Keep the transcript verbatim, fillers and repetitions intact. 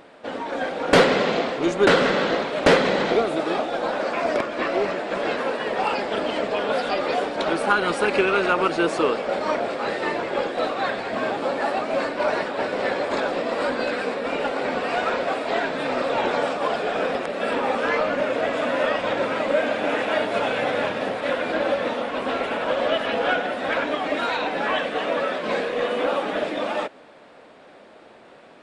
Връжбе. بس حاجة مساكن راجع برشا صوت.